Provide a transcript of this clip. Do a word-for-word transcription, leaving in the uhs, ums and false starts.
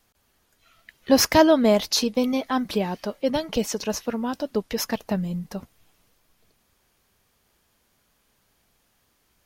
Lo scalo merci venne ampliato ed anch'esso trasformato a doppio scartamento.